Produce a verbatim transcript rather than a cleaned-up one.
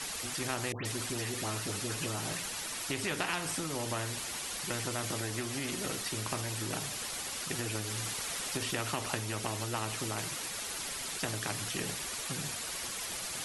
其他那天是出了一把准就出来，也是有在暗示我们人生当中的忧郁的情况那样子啊，有些人就需要靠朋友把我们拉出来，这样的感觉。嗯